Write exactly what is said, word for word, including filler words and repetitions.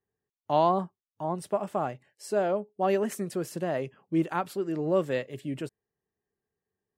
are on Spotify. So while you're listening to us today, we'd absolutely love it if you just